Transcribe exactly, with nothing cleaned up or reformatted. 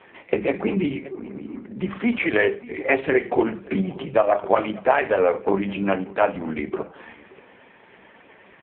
ed è quindi difficile essere colpiti dalla qualità e dalla originalità di un libro.